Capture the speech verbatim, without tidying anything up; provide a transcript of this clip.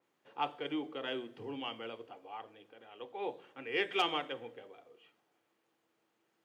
આ કર્યું કરાયું ધૂળમાં મેળવતા વાર નહીં કરે આ લોકો, અને એટલા માટે હું કહેવા આવ્યો છું